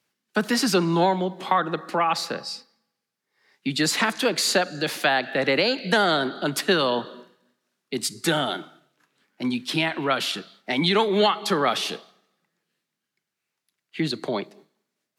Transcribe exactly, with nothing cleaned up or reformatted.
But this is a normal part of the process. You just have to accept the fact that it ain't done until it's done. And you can't rush it. And you don't want to rush it. Here's the point.